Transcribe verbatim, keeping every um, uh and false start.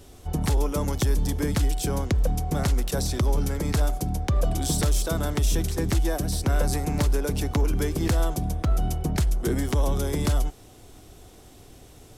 قولمو جدی بگیر چون من به کسی قول نمیدم. دوست داشتنم یه شکل دیگه است، نه از این مدلا که گل بگیرم. ببی واقعیم